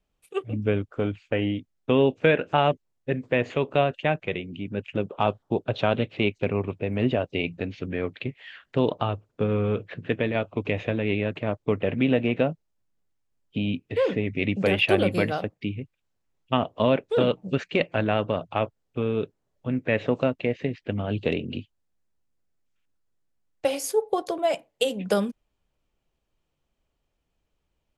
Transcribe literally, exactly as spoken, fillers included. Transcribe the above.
बिल्कुल सही। तो फिर आप इन पैसों का क्या करेंगी? मतलब आपको अचानक से एक करोड़ रुपए मिल जाते हैं एक दिन सुबह उठ के, तो आप अ, सबसे पहले आपको कैसा लगेगा? कि आपको डर भी लगेगा कि इससे मेरी हम्म, डर तो परेशानी बढ़ लगेगा। सकती है? हाँ, और अ, हम्म। उसके अलावा आप अ, उन पैसों का कैसे इस्तेमाल करेंगी? पैसों को तो मैं एकदम